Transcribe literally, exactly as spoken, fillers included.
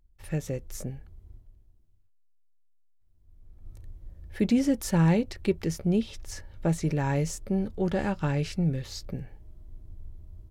versetzen. Für diese Zeit gibt es nichts, was Sie leisten oder erreichen müssten.